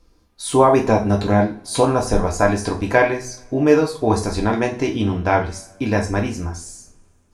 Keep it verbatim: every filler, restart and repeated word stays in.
Su hábitat natural son los herbazales tropicales, húmedos o estacionalmente inundables, y las marismas.